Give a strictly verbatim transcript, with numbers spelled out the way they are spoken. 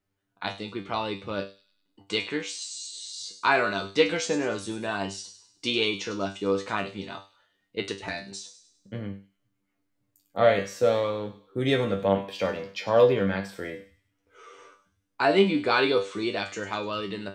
I think we probably put Dickerson. I don't know. Dickerson and Ozuna as D H or left field is kind of, you know, it depends. Mm-hmm. All right, so who do you have on the bump starting, Charlie or Max Fried? I think you got to go Fried after how well he did in the